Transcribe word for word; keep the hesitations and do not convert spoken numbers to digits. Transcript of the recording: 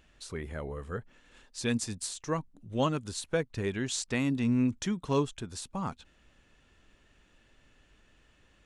However, since it struck one of the spectators standing too close to the spot.